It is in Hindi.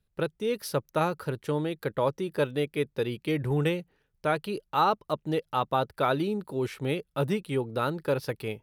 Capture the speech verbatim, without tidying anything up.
प्रत्येक सप्ताह खर्चों में कटौती करने के तरीके ढूंढें ताकि आप अपने आपातकालीन कोष में अधिक योगदान कर सकें।